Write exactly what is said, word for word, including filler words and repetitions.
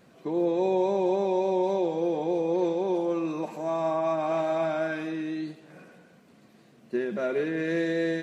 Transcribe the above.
כל חי תברך